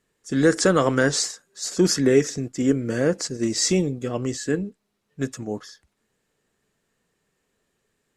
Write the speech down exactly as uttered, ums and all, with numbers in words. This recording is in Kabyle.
Tella d taneɣmast s tutlayt n tyemmat deg sin n yeɣmisen n tmurt.